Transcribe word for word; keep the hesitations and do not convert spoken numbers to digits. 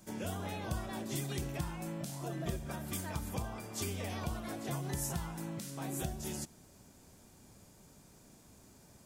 Não é hora de brincar, comer pra ficar forte, é hora de almoçar. Mas antes